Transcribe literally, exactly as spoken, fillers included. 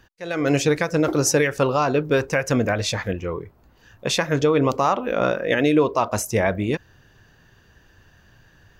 تكلم أنه شركات النقل السريع في الغالب تعتمد على الشحن الجوي. الشحن الجوي المطار يعني له طاقة استيعابية.